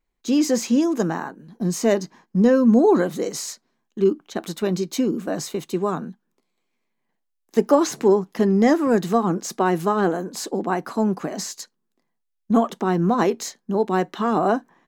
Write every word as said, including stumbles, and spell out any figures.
Jesus healed the man and said, "No more of this," Luke chapter twenty-two, verse fifty-one. The gospel can never advance by violence or by conquest, not by might nor by power,